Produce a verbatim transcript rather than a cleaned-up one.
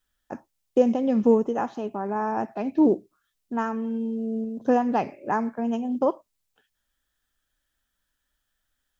tiền theo nhiệm vụ thì tao sẽ gọi là tranh thủ làm thời gian rảnh làm càng nhanh càng tốt.